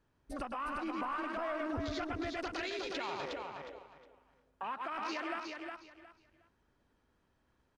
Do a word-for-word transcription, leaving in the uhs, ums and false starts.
आका की अल्लाह